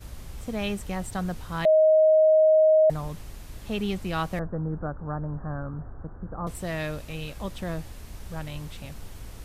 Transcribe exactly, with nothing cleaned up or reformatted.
Today's guest on the pod, Arnold. Katie is the author of the new book, Running Home, but she's also a ultra running champion.